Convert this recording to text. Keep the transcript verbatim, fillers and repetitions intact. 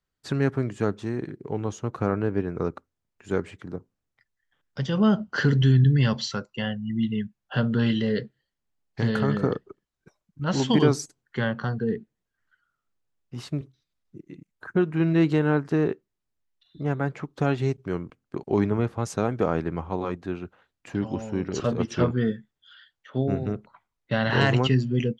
Bitirme yapın güzelce. Ondan sonra kararını verin alık. Güzel bir şekilde. Acaba kır düğünü mü yapsak yani ne bileyim. Hem böyle Yani e, kanka nasıl bu olur biraz yani kanka? e, şimdi e, kır düğünleri genelde ya ben çok tercih etmiyorum. Bir oynamayı falan seven bir ailemi. Halaydır, Türk Oo, usulü tabii atıyorum. tabii. Hı hı. Çok. Yani E o zaman herkes böyle